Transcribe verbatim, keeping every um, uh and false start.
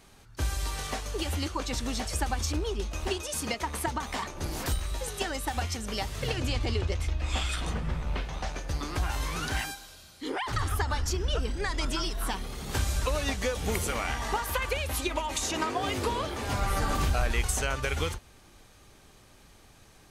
Если хочешь выжить в собачьем мире, веди себя как собака. Сделай собачий взгляд. Люди это любят. А в собачьем мире надо делиться. Ольга Бузова. Посадить его в щеномойку. Александр Гудков.